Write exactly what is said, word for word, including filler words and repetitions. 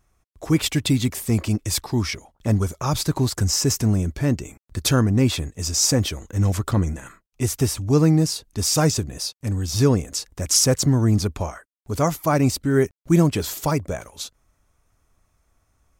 Quick strategic thinking is crucial, and with obstacles consistently impending, determination is essential in overcoming them. It's this willingness, decisiveness, and resilience that sets Marines apart. With our fighting spirit, we don't just fight battles.